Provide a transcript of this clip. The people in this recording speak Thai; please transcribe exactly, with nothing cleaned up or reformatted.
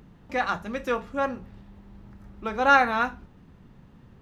แกอาจจะไม่เจอเพื่อนเลยก็ได้นะ